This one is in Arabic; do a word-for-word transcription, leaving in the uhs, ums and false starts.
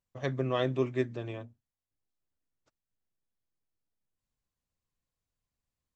بحب النوعين دول جدا يعني.